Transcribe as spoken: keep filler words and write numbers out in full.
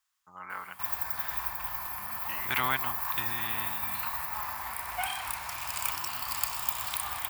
Vale, abren. Y Pero bueno, eh,